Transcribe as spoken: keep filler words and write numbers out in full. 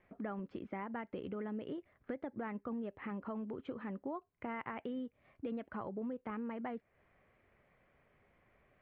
hợp đồng trị giá ba tỷ đô la Mỹ với Tập đoàn Công nghiệp Hàng không Vũ trụ Hàn Quốc K A I để nhập khẩu bốn mươi tám máy bay